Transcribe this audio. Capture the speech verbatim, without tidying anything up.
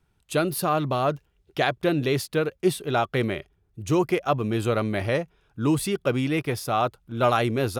چند سال بعد، کیپٹن لیسٹر اس علاقے میں، جو کہ اب میزورم میں ہے، لوسی قبیلے کے ساتھ لڑائی میں